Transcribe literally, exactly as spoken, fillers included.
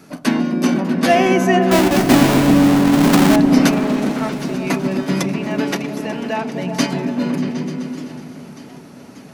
Blazing on the moon, come to you when the city never sleeps and that makes two.